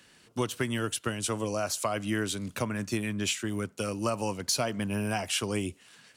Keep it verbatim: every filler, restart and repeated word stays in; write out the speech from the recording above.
What's been your experience over the last five years and coming into the industry with the level of excitement and it actually